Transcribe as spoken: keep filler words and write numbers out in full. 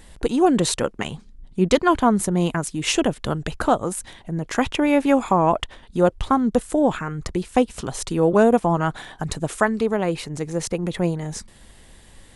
But you understood me. You did not answer me as you should have done because, in the treachery of your heart, you had planned beforehand to be faithless to your word of honour and to the friendly relations existing between us.